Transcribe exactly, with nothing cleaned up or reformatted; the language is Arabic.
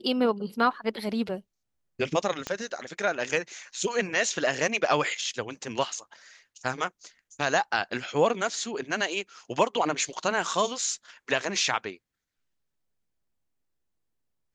ايه ما بيسمعوا حاجات غريبة. دي الفترة اللي فاتت على فكرة الأغاني، ذوق الناس في الأغاني بقى وحش لو أنت ملاحظة، فاهمة؟ فلا الحوار نفسه إن أنا إيه، وبرضه أنا مش مقتنع خالص بالأغاني الشعبية.